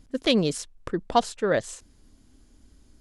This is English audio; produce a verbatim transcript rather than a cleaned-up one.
The thing is preposterous.